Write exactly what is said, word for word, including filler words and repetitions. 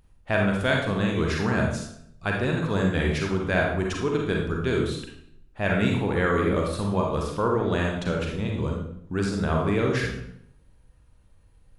had an effect on English rents, identical in nature with that which would have been produced, had an equal area of somewhat less fertile land touching England, risen out of the ocean.